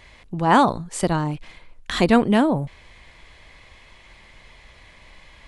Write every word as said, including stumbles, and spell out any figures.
"Well," said I, "I don't know."